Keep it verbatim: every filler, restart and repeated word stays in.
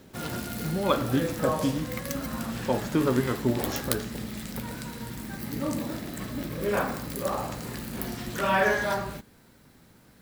More like being happy of still having a goal to strive for.